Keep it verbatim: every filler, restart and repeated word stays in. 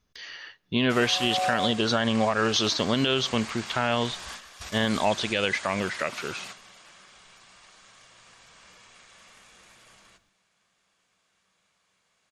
The university is currently designing water-resistant windows, windproof tiles, and altogether stronger structures.